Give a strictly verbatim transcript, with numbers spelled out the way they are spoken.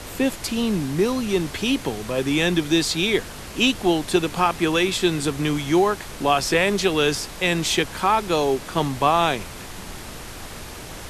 fifteen million people by the end of this year, equal to the populations of New York, Los Angeles, and Chicago combined.